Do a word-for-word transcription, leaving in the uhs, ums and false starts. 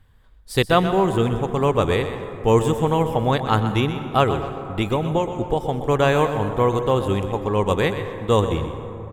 শ্বেতাম্বৰ জৈনসকলৰ বাবে পৰ্যুষণৰ সময় আঠ দিন আৰু দিগম্বৰ উপ-সম্প্ৰদায়ৰ অন্তৰ্গত জৈনসকলৰ বাবে দহ দিন।